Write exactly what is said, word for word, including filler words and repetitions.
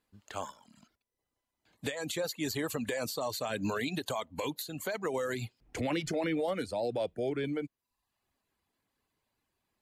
Tom. Dan Chesky is here from Dan's Southside Marine to talk boats in February. twenty twenty-one is all about boat inventory.